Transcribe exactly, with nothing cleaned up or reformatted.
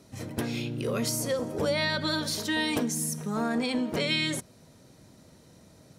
Your silk web of strings spun in biz.